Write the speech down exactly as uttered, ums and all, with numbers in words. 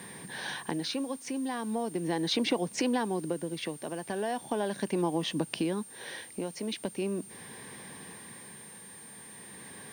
אנשים רוצים לעמוד, הם זה אנשים שרוצים לעמוד בדרישות, אבל אתה לא יכול ללכת עם הראש בקיר. יועצים משפטיים